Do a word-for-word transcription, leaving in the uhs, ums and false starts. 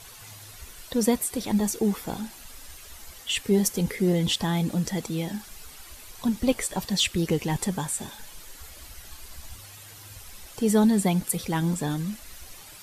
Du setzt dich an das Ufer, spürst den kühlen Stein unter dir und blickst auf das spiegelglatte Wasser. Die Sonne senkt sich langsam